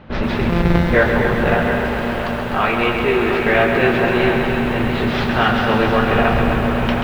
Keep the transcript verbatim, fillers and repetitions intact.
Careful with that. All you need to do is grab this and you and just constantly work it out.